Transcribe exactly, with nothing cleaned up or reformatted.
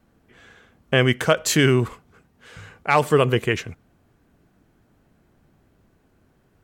And we cut to Alfred on vacation.